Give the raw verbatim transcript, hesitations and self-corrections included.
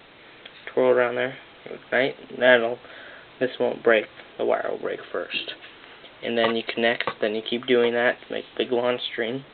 twirl around there, right? That'll, this won't break. The wire will break first. And then you connect, then you keep doing that to make a big long string.